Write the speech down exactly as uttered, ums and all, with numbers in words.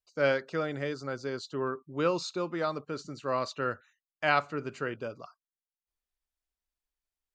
that Killian Hayes and Isaiah Stewart will still be on the Pistons roster after the trade deadline.